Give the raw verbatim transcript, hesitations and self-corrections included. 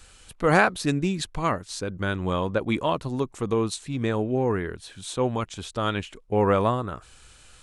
"Perhaps in these parts," said Manuel, "that we ought to look for those female warriors who so much astonished Orellana."